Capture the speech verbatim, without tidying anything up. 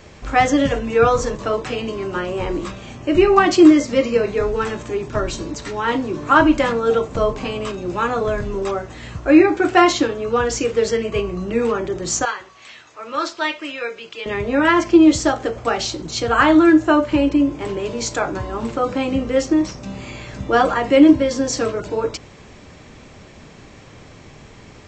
president of Murals and Folk Painting in Miami. If you're watching this video, you're one of three persons. One, you've probably done a little folk painting, you want to learn more, or you're a professional and you want to see if there's anything new under the sun. Or most likely you're a beginner and you're asking yourself the question, should I learn folk painting and maybe start my own folk painting business? Well, I've been in business over fourteen